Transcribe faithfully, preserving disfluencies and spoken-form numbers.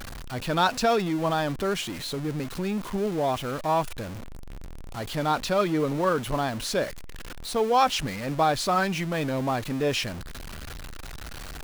I cannot tell you when I am thirsty, so give me clean, cool water often. I cannot tell you in words when I am sick, so watch me, and by signs you may know my condition.